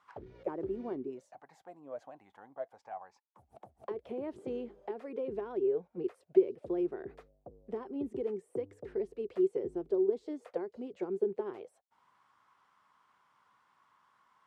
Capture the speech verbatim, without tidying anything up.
Gotta be Wendy's. At participating U S Wendy's during breakfast hours. At K F C, everyday value meets big flavor. That means getting six crispy pieces of delicious dark meat drums and thighs.